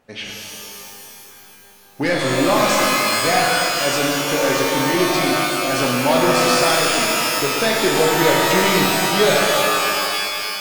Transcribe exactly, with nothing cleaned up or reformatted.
We have lost that as a, as a community, as a modern society. The fact that what we are doing here